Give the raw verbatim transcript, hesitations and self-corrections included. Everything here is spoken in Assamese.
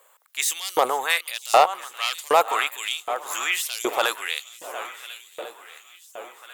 কিছুমান মানুহে এটা প্ৰাৰ্থনা কৰি কৰি জুইৰ চাৰিওফালে ঘূৰে।